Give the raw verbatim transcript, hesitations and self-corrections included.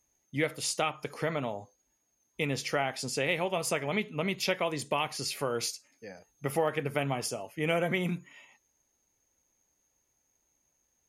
you have to stop the criminal in his tracks and say, hey, hold on a second. Let me, let me check all these boxes first yeah. before I can defend myself. You know what I mean?